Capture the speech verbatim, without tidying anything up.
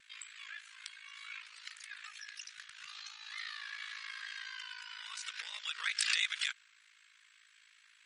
Lost the ball, went right to David.